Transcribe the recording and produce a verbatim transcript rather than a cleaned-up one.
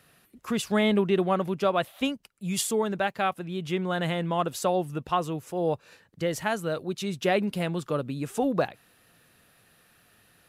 Chris Randall did a wonderful job. I think you saw in the back half of the year, Jim Lenihan might have solved the puzzle for Des Hasler, which is Jaden Campbell's got to be your fullback.